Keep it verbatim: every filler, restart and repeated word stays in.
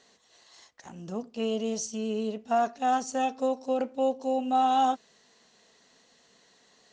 Cando queres ir pa casa co corpo coma